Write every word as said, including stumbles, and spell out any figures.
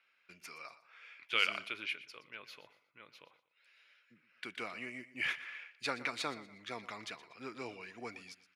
选择啦。对啦，就是选择，没有错，没有错。对对啊，因为因为因为像你刚像像我们刚刚讲了，热热火一个问题